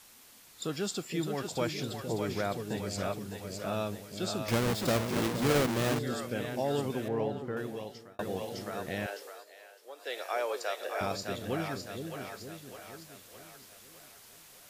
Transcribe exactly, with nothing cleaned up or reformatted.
So just a few so more questions before we wrap things up. Um, just some general stuff. You're a man who's been all over the world, very well traveled, and one thing I always have to ask is, what is your